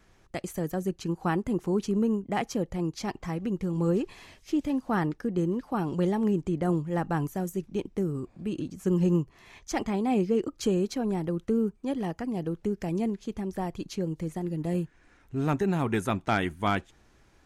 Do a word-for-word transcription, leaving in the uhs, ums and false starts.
tại Sở Giao dịch Chứng khoán Thành phố Hồ Chí Minh đã trở thành trạng thái bình thường mới khi thanh khoản cứ đến khoảng mười lăm nghìn tỷ đồng là bảng giao dịch điện tử bị dừng hình. Trạng thái này gây ức chế cho nhà đầu tư, nhất là các nhà đầu tư cá nhân khi tham gia thị trường thời gian gần đây. Làm thế nào để giảm tải và